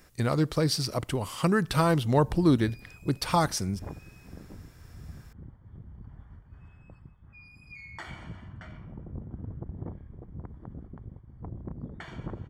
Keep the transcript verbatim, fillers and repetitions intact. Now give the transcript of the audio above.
In other places, up to one hundred times more polluted with toxins.